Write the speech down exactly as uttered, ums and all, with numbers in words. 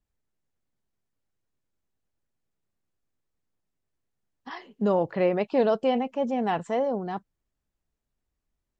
No, créeme que uno tiene que llenarse de una